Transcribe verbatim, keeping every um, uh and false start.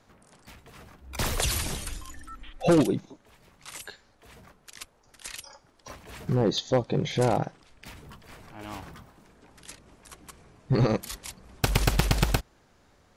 Holy fuck. Nice fucking shot. I know.